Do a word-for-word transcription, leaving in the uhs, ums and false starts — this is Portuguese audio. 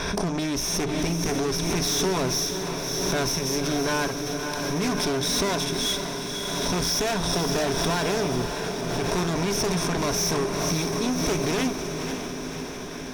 cinco mil e setenta e duas pessoas para se designar mil e quinhentos sócios, José Roberto Arango, economista de formação e integrante